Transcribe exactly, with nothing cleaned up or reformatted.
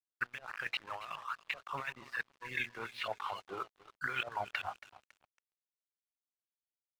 Mercredi-Noir, quatre-vingt-dix-sept mille deux cent trente-deux, Le Lamentin.